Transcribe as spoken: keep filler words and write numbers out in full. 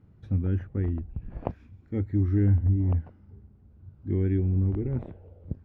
дальше поедет. Как и уже и говорил много раз,